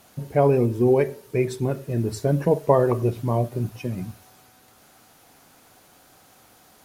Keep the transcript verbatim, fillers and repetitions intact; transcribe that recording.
Paleozoic basement in the central part of this mountain chain.